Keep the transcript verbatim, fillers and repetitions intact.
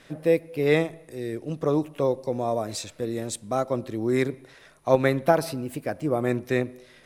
que eh, un producto como Avance Experience va a contribuir a aumentar significativamente